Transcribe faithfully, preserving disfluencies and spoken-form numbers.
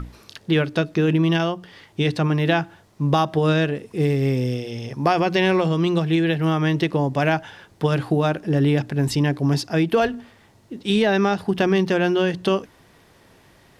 Libertad quedó eliminado y de esta manera va a poder eh, va, va a tener los domingos libres nuevamente como para poder jugar la Liga Esperanzina como es habitual. Y además, justamente hablando de esto,